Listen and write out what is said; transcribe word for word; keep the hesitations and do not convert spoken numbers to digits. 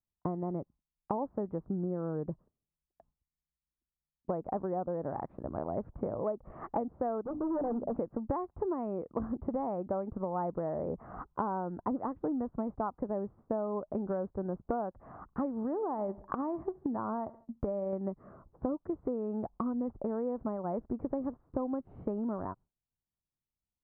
And then it also just mirrored like every other interaction in my life too. Like, and so this is what I'm, okay, so back to my, today, going to the library, um, I actually missed my stop because I was so engrossed in this book. I realized I have not been focusing on this area of my life because I have so much shame around